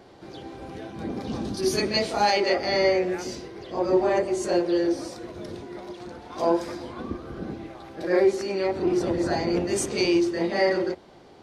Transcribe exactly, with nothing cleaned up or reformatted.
to signify the end of the worthy service of a very senior police officer, and in this case, the head of the